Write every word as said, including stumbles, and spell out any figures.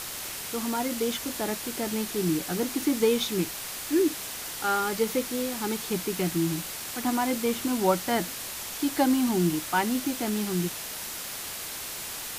तो हमारे देश को तरक्की करने के लिए अगर किसी देश में आ, जैसे कि हमें खेती करनी है बट हमारे देश में वाटर की कमी होंगी, पानी की कमी होंगी,